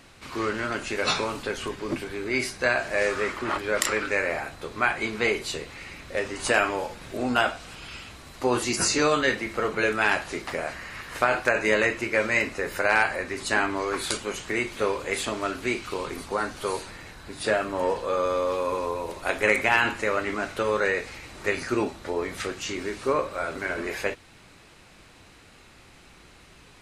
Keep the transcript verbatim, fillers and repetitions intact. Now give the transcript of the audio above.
Ognuno ci racconta il suo punto di vista eh, del cui bisogna prendere atto, ma invece eh, diciamo una posizione di problematica fatta dialetticamente fra eh, diciamo, il sottoscritto e Sommalvico in quanto diciamo, eh, aggregante o animatore del gruppo Infocivico, almeno agli effetti